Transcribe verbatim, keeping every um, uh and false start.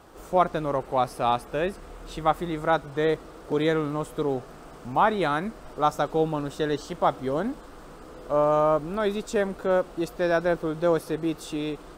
foarte norocoasă astăzi și va fi livrat de curierul nostru Marian la sacou, mănușele și papion. Noi zicem că este de-a dreptul deosebit și